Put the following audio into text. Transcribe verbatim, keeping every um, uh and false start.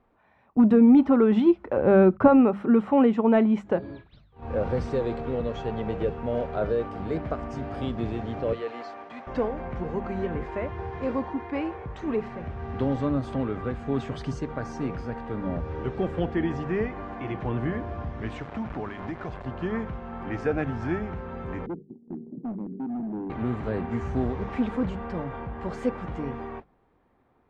ou de mythologie, euh, comme le font les journalistes. Restez avec nous, on enchaîne immédiatement avec les partis pris des éditorialistes. Du temps pour recueillir les faits et recouper tous les faits. Dans un instant, le vrai-faux sur ce qui s'est passé exactement. De confronter les idées et les points de vue, mais surtout pour les décortiquer, les analyser, les... Le vrai du faux. Et puis il faut du temps pour s'écouter.